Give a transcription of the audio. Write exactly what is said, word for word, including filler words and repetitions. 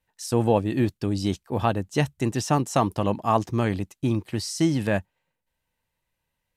så var vi ute och gick och hade ett jätteintressant samtal om allt möjligt, inklusive